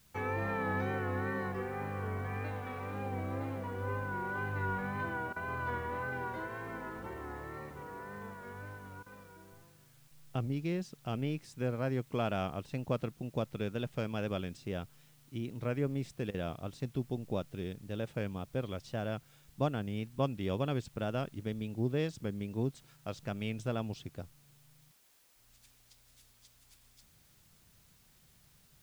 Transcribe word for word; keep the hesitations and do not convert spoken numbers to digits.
Amigues, amics de Ràdio Clara, al cent quatre punt quatre de l'F M de València i Ràdio Mistelera, al cent u punt quatre de l'F M per la Xara, bona nit, bon dia o bona vesprada i benvingudes, benvinguts als Camins de la Música.